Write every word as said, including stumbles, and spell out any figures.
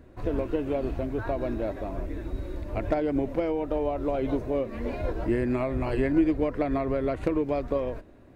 లోకేష్ గారు శంకుస్థాపన చేస్తాను. అట్లాగే ముప్పై ఒకటో వార్డులో ఐదు కో ఎనిమిది కోట్ల నలభై లక్షల రూపాయలతో